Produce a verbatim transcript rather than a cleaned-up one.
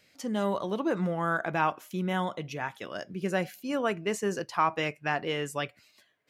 to know a little bit more about female ejaculate, because I feel like this is a topic that is like